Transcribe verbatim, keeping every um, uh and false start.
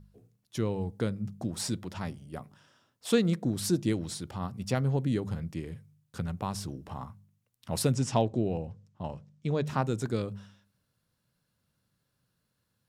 就跟股市不太一样。所以你股市跌 百分之五十， 你加密货币有可能跌可能 百分之八十五， 好，甚至超过哦，因为它的这个